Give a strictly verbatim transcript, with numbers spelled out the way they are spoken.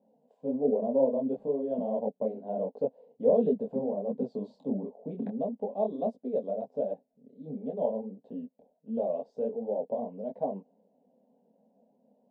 förvånad. Adam, du får gärna hoppa in här också. Jag är lite förvånad att det är så stor skillnad på alla spelare. Att säga, ingen av dem typ löser och var på andra kan.